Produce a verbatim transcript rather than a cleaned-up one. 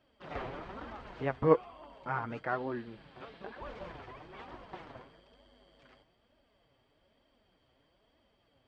Ya, pero... Ah, me cago el...